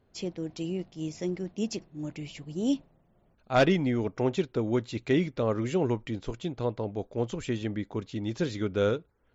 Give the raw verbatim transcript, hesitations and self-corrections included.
Chedo Jayuki Sangyu Dijik Modu Shuyi. Ari Niu Tonchir the Wochi Kaig Tang Rujon Loptin Sochin Tang Tang Bo Konsok Shejimbi Korchi Nitzer Jigoda.